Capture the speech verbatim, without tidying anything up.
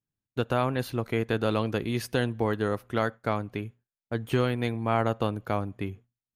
The town is located along the eastern border of Clark County, adjoining Marathon County.